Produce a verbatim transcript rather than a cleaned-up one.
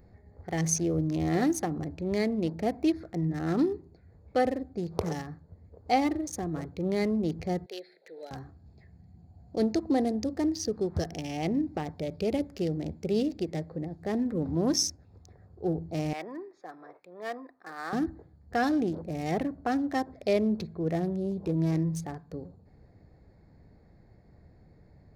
Rasionya sama dengan negatif enam per tiga. R sama dengan negatif dua. Untuk menentukan suku ke N pada deret geometri, kita gunakan rumus U N sama dengan A kali R pangkat N dikurangi dengan satu.